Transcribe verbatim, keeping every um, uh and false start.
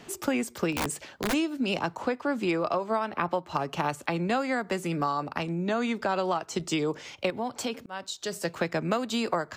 please, please leave me a quick review over on Apple Podcasts. I know you're a busy mom. I know you've got a lot to do. It won't take much, just a quick emoji or a